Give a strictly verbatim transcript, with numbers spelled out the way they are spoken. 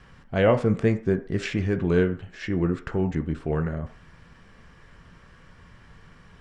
I often think that if she had lived, she would have told you before now.